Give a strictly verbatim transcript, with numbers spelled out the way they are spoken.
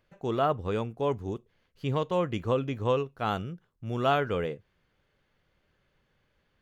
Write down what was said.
কলা ভয়ংকৰ ভূত সিহঁতৰ দীঘল দীঘল কাণ মূলাৰ দৰে